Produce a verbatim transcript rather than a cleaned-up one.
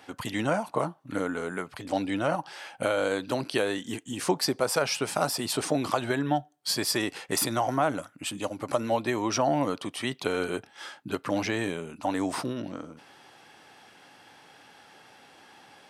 le prix d'une heure, quoi, le, le, le prix de vente d'une heure. Euh, donc, il, il faut que ces passages se fassent et ils se font graduellement. C'est, c'est, et c'est normal. Je veux dire, on peut pas demander aux gens euh, tout de suite euh, de plonger euh, dans les hauts fonds. Euh.